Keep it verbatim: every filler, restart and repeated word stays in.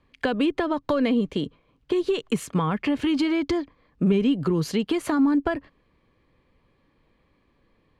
کبھی توقع نہیں تھی کہ یہ اسمارٹ ریفریجریٹر میری گروسری کے سامان پر